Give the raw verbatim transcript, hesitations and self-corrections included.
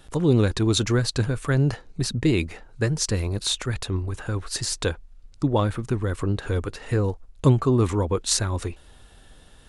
The following letter was addressed to her friend Miss Bigg, then staying at Streatham with her sister, the wife of the Reverend Herbert Hill, uncle of Robert Southey.